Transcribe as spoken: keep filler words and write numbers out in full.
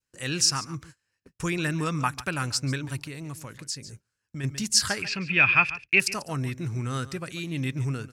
alle sammen på en eller anden måde magtbalancen mellem regeringen og Folketinget. Men de tre, som vi har haft efter år nitten hundrede, det var en i nitten